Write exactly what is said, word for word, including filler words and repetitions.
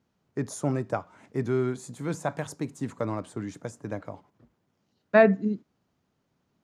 et de son état et de, si tu veux, sa perspective quoi dans l'absolu. Je sais pas si tu es d'accord? Bah, d